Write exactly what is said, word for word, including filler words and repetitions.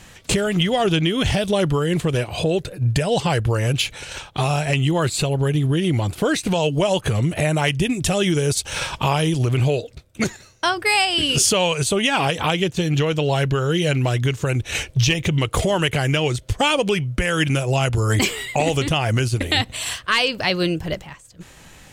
Karen, you are the new head librarian for the Holt Delhi branch, uh, and you are celebrating Reading Month. First of all, welcome. And I didn't tell you this. I live in Holt. Oh, great. So, so yeah, I, I get to enjoy the library, and my good friend Jacob McCormick, I know, is probably buried in that library all the time, isn't he? I, I wouldn't put it past him.